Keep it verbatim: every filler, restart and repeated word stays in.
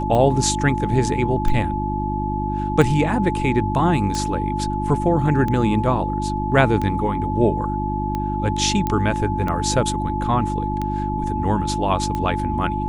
all the strength of his able pen. But he advocated buying the slaves for four hundred million dollars rather than going to war, a cheaper method than our subsequent conflict, with enormous loss of life and money.